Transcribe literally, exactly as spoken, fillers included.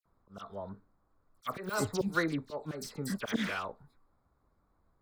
on that one. I think that's what really what makes him stand out.